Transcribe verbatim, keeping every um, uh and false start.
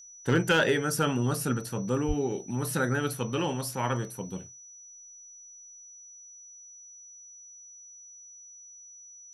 طب انت ايه مثلا ممثل بتفضله؟ ممثل اجنبي بتفضله وممثل عربي بتفضله؟